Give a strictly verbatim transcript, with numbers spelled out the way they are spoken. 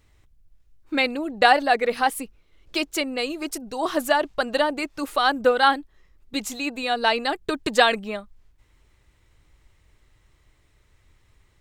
ਮੈਨੂੰ ਡਰ ਲੱਗ ਰਿਹਾ ਸੀ ਕੀ ਚੇਨੱਈ ਵਿੱਚ ਦੋ ਹਜ਼ਾਰ ਪੰਦਰਾਂ ਦੇ ਤੂਫਾਨ ਦੌਰਾਨ ਬਿਜਲੀ ਦੀਆਂ ਲਾਈਨਾਂ ਟੁੱਟ ਜਾਣਗੀਆਂ।